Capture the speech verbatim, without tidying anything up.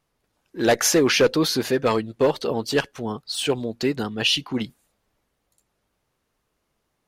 L'accès au château se fait par une porte en tiers-point surmontée d'un mâchicoulis.